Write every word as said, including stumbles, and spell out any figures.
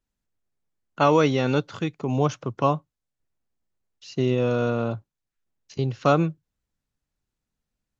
Ah ouais, il y a un autre truc que moi je peux pas. C'est euh, c'est une femme